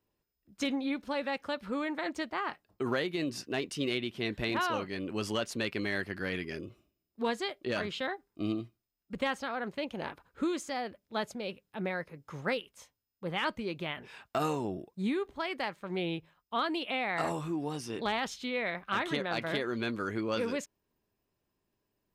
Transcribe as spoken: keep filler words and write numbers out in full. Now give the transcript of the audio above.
Didn't you play that clip? Who invented that? Reagan's nineteen eighty campaign oh. slogan was, "Let's make America great again." Was it? Yeah. Are you sure? Mm-hmm. But that's not what I'm thinking of. Who said, "Let's make America great," without the again? Oh. You played that for me on the air. Oh, who was it? Last year. I, I remember. I can't remember. Who was it? It was